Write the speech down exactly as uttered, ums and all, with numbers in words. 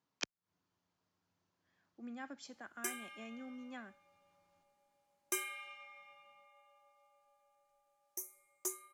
У меня вообще-то Аня, и они у меня.